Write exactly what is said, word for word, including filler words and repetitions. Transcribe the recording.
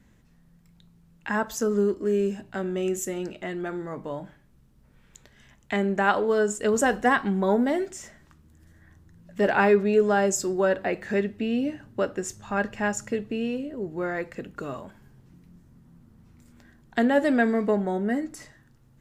absolutely amazing and memorable. And that was, it was at that moment that I realized what I could be, what this podcast could be, where I could go. Another memorable moment